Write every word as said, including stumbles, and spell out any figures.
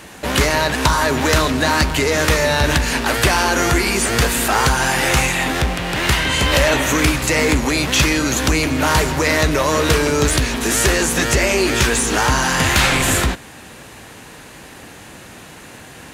And I will not give in. I've got a reason to fight. Every day we choose, we might win or lose. This is the dangerous life.